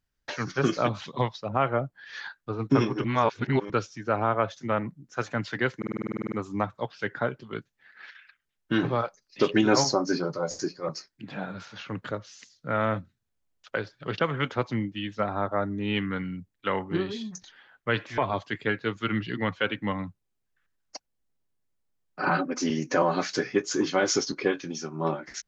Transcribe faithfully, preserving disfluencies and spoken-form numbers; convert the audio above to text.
schon fest auf, auf Sahara. Da sind ein paar gute Mal auf dem Grund, dass die Sahara dann, das hatte ich ganz vergessen, dass es nachts auch sehr kalt wird. Hm. Aber ich glaube, minus zwanzig oder dreißig Grad. Ja, das ist schon krass. Äh, weiß nicht. Aber ich glaube, ich würde trotzdem die Sahara nehmen, glaube ich. Mhm. Weil ich die dauerhafte Kälte würde mich irgendwann fertig machen. Aber die dauerhafte Hitze, ich weiß, dass du Kälte nicht so magst.